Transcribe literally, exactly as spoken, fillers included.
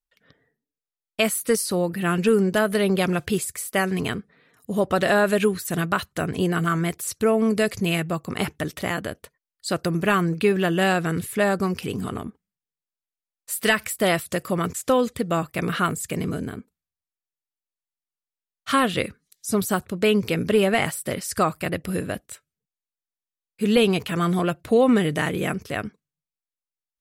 Ester såg hur han rundade den gamla piskställningen och hoppade över rosenrabatten innan han med ett språng dök ner bakom äppelträdet så att de brandgula löven flög omkring honom. Strax därefter kom han stolt tillbaka med handsken i munnen. Harry, som satt på bänken bredvid Ester, skakade på huvudet. Hur länge kan han hålla på med det där egentligen?